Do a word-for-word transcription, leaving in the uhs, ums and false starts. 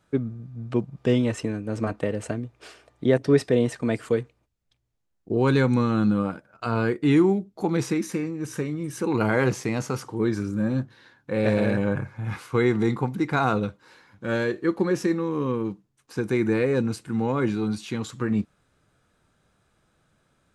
fui bo- bem assim na- nas matérias, sabe? E a tua experiência, como é que foi? Olha, mano, ah, eu comecei sem, sem celular, sem essas coisas, né? Aham. É, foi bem complicado. É, eu comecei no, pra você ter ideia, nos primórdios, onde tinha o Super